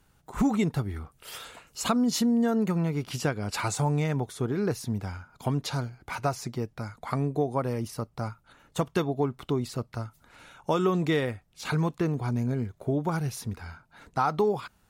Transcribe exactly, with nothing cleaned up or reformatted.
훅 인터뷰. 삼십 년 경력의 기자가 자성의 목소리를 냈습니다. 검찰 받아쓰기 했다. 광고 거래 있었다. 접대보 골프도 있었다. 언론계 잘못된 관행을 고발했습니다. 나도